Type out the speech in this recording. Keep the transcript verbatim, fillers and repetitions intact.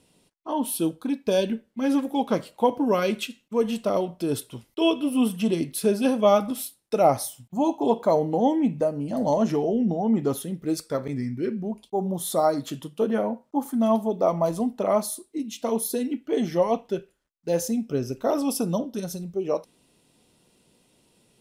ao seu critério, mas eu vou colocar aqui copyright, vou editar o texto, todos os direitos reservados, traço. Vou colocar o nome da minha loja ou o nome da sua empresa que está vendendo e-book, como site tutorial. Por final, vou dar mais um traço e editar o C N P J dessa empresa. Caso você não tenha C N P J,